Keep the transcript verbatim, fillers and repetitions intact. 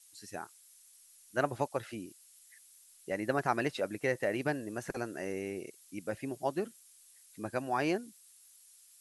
نُص ساعة، ده أنا بافكّر فيه، يعني ده ما اتعملتش قبل كده تقريبًا إن مثلًا آآ يبقى في محاضر في مكان معيّن